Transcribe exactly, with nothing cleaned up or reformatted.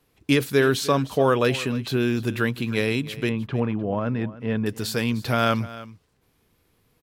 If there's some correlation to the drinking age being twenty-one, and, and at the same time